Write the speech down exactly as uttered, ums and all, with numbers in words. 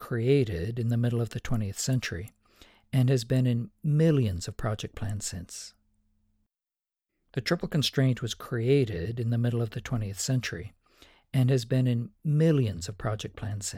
created in the middle of the twentieth century and has been in millions of project plans since. The triple constraint was created in the middle of the twentieth century and has been in millions of project plans since.